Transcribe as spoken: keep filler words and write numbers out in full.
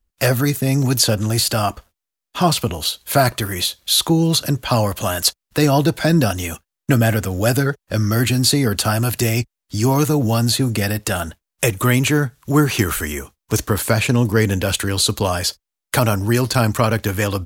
everything would suddenly stop. Hospitals, factories, schools, and power plants, they all depend on you. No matter the weather, emergency, or time of day, you're the ones who get it done. At Grainger, we're here for you with professional-grade industrial supplies. Count on real-time product availability